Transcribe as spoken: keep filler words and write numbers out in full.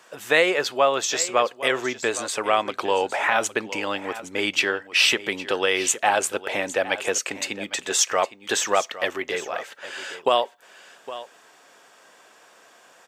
They, as well as just about every business around the globe, has been dealing with major shipping delays as the pandemic has continued to disrupt disrupt everyday life. Well,